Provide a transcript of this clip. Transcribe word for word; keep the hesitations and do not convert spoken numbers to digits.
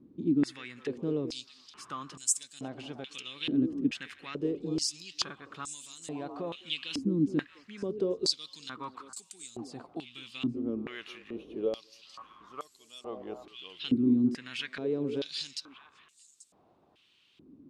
i rozwojem technologii. Stąd na stronach żywe kolory, elektryczne wkłady i znicze reklamowane jako niegasnące. Mimo to z roku na rok kupujących ubywa. Handluje trzydzieści lat, z roku na rok jest. Handlujący narzekają, że chętnie